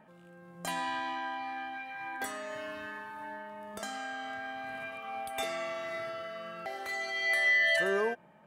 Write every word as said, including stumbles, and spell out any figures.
True.